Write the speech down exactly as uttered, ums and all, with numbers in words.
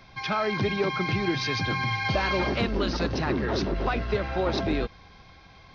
Atari video computer system. Battle endless attackers. Fight their force field.